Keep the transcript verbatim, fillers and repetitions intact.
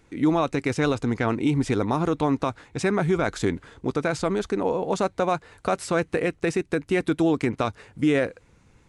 Jumala tekee sellaista, mikä on ihmisille mahdotonta, ja sen mä hyväksyn. Mutta tässä on myöskin osattava katsoa, että, ettei sitten tietty tulkinta vie